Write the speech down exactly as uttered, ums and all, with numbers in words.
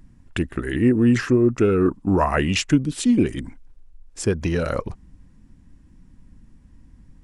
"Particularly, we should uh, rise to the ceiling," said the Earl.